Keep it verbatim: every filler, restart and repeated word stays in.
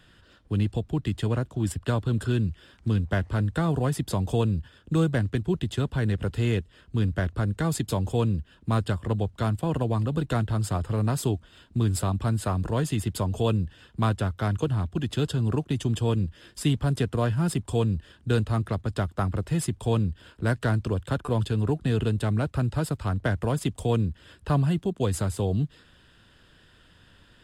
วันนี้พบผู้ติดเชื้อไวรัสโควิด สิบเก้า เพิ่มขึ้น หนึ่งหมื่นแปดพันเก้าร้อยสิบสอง คนโดยแบ่งเป็นผู้ติดเชื้อภายในประเทศ หนึ่งหมื่นแปดพันเก้าสิบสอง คนมาจากระบบการเฝ้าระวังและบริการทางสาธารณสุข หนึ่งหมื่นสามพันสามร้อยสี่สิบสอง คนมาจากการค้นหาผู้ติดเชื้อเชิงรุกในชุมชน สี่พันเจ็ดร้อยห้าสิบ คนเดินทางกลับมาจากต่างประเทศสิบคนและการตรวจคัดกรองเชิงรุกในเรือนจำและทัณฑสถานแปดร้อยสิบคนทำให้ผู้ป่วยสะสม